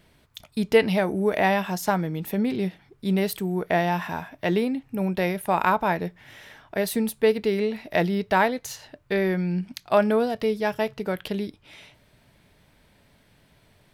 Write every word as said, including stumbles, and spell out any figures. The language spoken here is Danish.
I den her uge er jeg her sammen med min familie. I næste uge er jeg her alene nogle dage for at arbejde. Og jeg synes, begge dele er lige dejligt. Øhm, og noget af det, jeg rigtig godt kan lide,